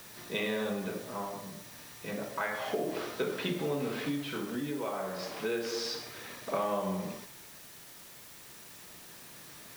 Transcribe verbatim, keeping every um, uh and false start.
And, um, and I hope that people in the future realize this, um,